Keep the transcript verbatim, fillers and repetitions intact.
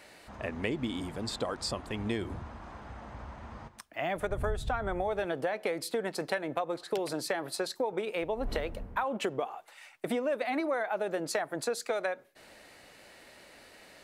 and maybe even start something new. And for the first time in more than a decade, students attending public schools in San Francisco will be able to take algebra. If you live anywhere other than San Francisco, that